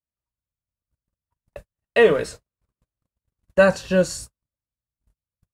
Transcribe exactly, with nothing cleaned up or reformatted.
Anyways, that's just